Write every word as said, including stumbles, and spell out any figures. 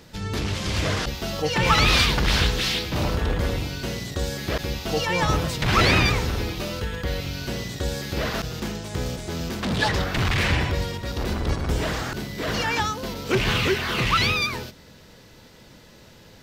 ここはここは私が